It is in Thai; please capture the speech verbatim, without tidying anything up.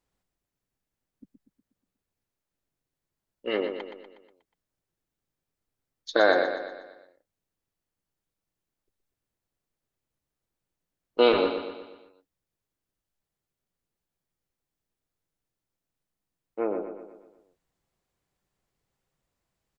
อืมใช่อืมอืม